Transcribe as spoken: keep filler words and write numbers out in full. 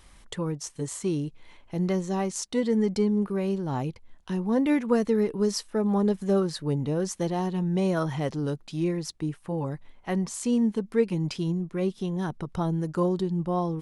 towards the sea, and as I stood in the dim gray light, I wondered whether it was from one of those windows that Adam Mayle had looked years before and seen the brigantine breaking up upon the Golden Ball